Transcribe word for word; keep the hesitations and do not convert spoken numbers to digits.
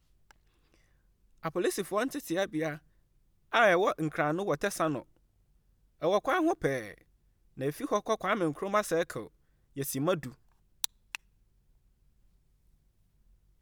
Apolisifoɔ nteteebea a ɛwɔ Nkrano wɔ Tesano. Ɛwɔ kwan ho pɛɛ, na efi hɔ kɔ Kwame Nkrumah Circle yɛ simadu.